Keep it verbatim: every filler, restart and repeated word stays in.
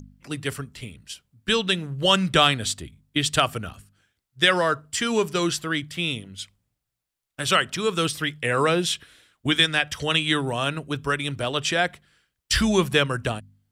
different teams. Building one dynasty is tough enough. There are two of those three teams, sorry, two of those three eras within that twenty-year run with Brady and Belichick. Two of them are done.